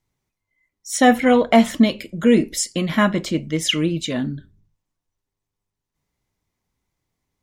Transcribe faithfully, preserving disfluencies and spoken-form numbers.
Several ethnic groups inhabited this region.